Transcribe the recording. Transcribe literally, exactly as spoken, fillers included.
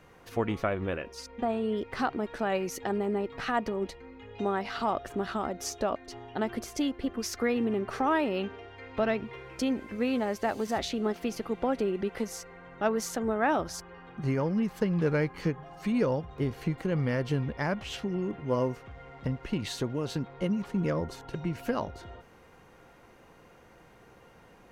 forty-five minutes. They cut my clothes and then they paddled my heart because my heart had stopped. And I could see people screaming and crying, but I didn't realise that was actually my physical body because I was somewhere else. The only thing that I could feel, if you can imagine, absolute love and peace. There wasn't anything else to be felt.